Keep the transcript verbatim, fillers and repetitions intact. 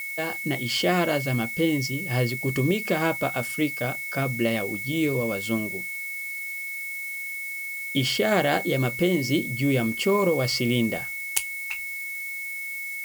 na ishara za mapenzi hazikutumika hapa Afrika kabla ya ujio wa wazungu. Ishara ya mapenzi juu ya mchoro wa silinda.